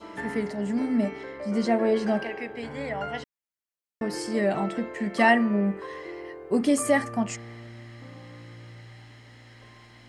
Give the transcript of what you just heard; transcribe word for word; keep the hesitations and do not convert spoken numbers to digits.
J'ai fait le tour du monde, mais j'ai déjà voyagé dans quelques pays et en vrai, j'ai aussi euh, un truc plus calme où, ok, certes, quand tu